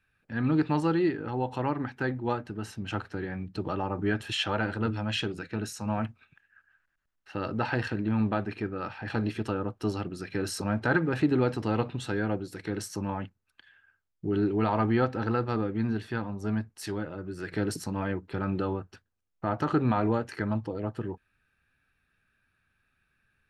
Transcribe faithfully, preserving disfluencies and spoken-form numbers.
يعني من وجهة نظري هو قرار محتاج وقت بس مش أكتر، يعني تبقى العربيات في الشوارع أغلبها ماشية بالذكاء الاصطناعي. فده هيخليهم بعد كده، هيخلي في طيارات تظهر بالذكاء الاصطناعي. أنت عارف بقى في دلوقتي طيارات مسيرة بالذكاء الاصطناعي، وال- والعربيات أغلبها بقى بينزل فيها أنظمة سواقة بالذكاء الاصطناعي والكلام دوت. فأعتقد مع الوقت كمان طائرات الركاب.